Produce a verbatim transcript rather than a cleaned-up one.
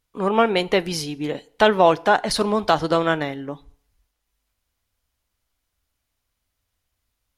Normalmente è visibile, talvolta è sormontato da un anello.